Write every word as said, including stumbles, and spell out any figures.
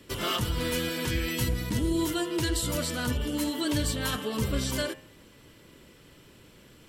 Movende soortslaan, movende schaap onversterkt.